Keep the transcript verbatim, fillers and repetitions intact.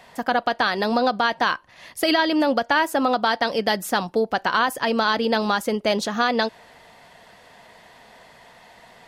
sa karapatan ng mga bata. Sa ilalim ng batas, sa mga batang edad sampu pataas ay maaari nang masentensyahan ng